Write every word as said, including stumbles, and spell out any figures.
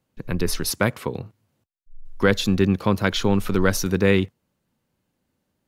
and disrespectful. Gretchen didn't contact Sean for the rest of the day.